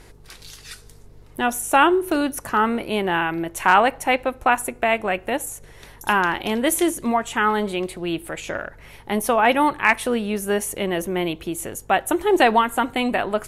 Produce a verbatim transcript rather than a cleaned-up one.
Now, some foods come in a metallic type of plastic bag like this, uh, and this is more challenging to weave for sure. And so I don't actually use this in as many pieces, but sometimes I want something that looks